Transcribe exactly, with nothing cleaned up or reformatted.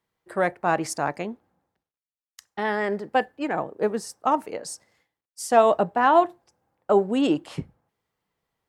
correct body stocking. And, but, you know, it was obvious. So about a week